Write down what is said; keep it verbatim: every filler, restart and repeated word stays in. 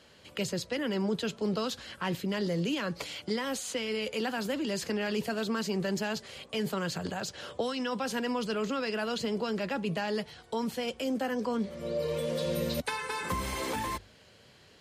que se esperan en muchos puntos al final del día. Las eh, heladas débiles generalizadas más intensas en zonas altas. Hoy no pasaremos de los nueve grados en Cuenca capital, once en Tarancón.